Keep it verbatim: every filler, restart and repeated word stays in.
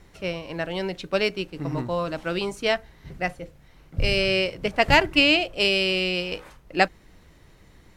que en la reunión de Chipoleti que convocó uh-huh. la provincia. Gracias. Eh, destacar que eh, la